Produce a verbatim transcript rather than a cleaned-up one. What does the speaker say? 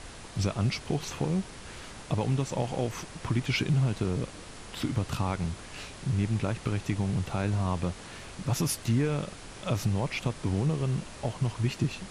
sehr anspruchsvoll, aber um das auch auf politische Inhalte zu übertragen, neben Gleichberechtigung und Teilhabe, was ist dir als Nordstadtbewohnerin auch noch wichtig?